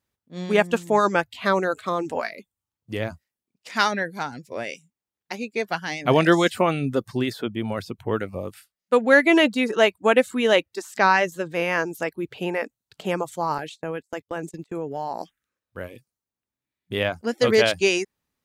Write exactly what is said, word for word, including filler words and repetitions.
Mm. We have to form a counter convoy. Yeah. Counter convoy. I could get behind I this. wonder which one the police would be more supportive of. But we're going to do, like, what if we, like, disguise the vans, like, we paint it camouflage so it's, like, blends into a wall. Right. Yeah. Let the okay. rich gaze.